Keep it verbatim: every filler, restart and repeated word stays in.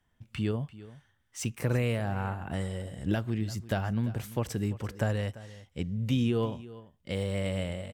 si crea eh, la curiosità, non per forza devi portare eh, Dio e